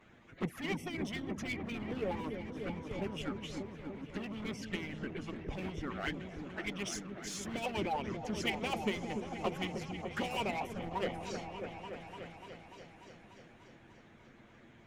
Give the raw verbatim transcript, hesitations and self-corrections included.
A few things irritate me more than posers. Dude in this game is a poser. I, I can just smell it on him, to say nothing of his god-awful riffs.